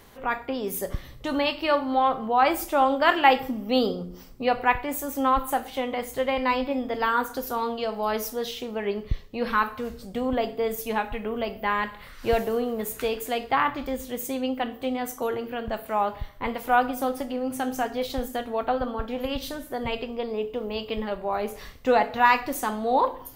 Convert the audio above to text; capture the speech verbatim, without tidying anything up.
practice to make your voice stronger like me. Your practice is not sufficient. Yesterday night in the last song your voice was shivering. You have to do like this, you have to do like that, you are doing mistakes like that. It is receiving continuous scolding from the frog, and the frog is also giving some suggestions that what are the modulations the nightingale need to make in her voice to attract some more